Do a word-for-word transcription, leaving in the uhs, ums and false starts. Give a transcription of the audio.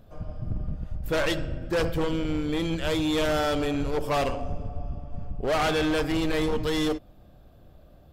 فعدة من أيام أخر. وعلى الذين يطيقون